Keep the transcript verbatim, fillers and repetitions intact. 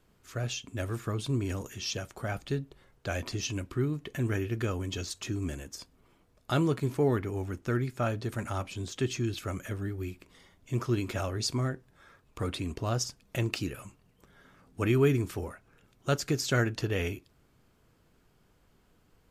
Fresh, never frozen meal is chef-crafted, dietitian approved, and ready to go in just two minutes. I'm looking forward to over thirty-five different options to choose from every week, including Calorie Smart, Protein Plus, and Keto. What are you waiting for? Let's get started today.